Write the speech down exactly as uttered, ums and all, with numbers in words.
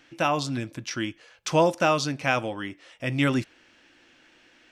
thousand infantry, twelve thousand cavalry, and nearly